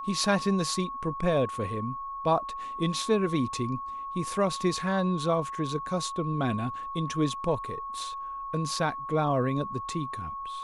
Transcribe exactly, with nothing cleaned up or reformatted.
He sat in the seat prepared for him, but, instead of eating, he thrust his hands after his accustomed manner into his pockets, and sat glowering at the teacups.